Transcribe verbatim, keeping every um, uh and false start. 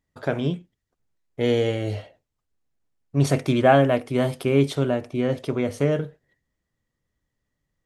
que a mí, eh, mis actividades, las actividades que he hecho, las actividades que voy a hacer.